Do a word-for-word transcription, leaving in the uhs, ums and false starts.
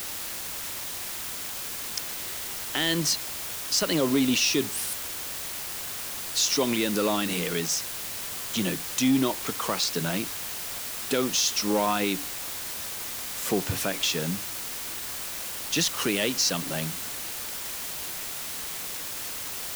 And something I really should strongly underline here is, you know, do not procrastinate. Don't strive for perfection. Just create something.